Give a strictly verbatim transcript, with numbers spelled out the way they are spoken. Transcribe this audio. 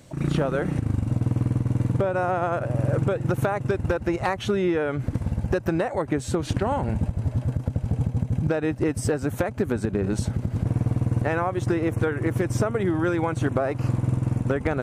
each other. But uh, but the fact that that they actually um, that the network is so strong that it, it's as effective as it is. And obviously, if they're if it's somebody who really wants your bike, they're gonna